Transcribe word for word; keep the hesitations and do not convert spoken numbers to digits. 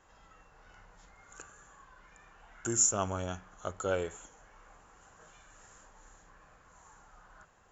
ты самая акаев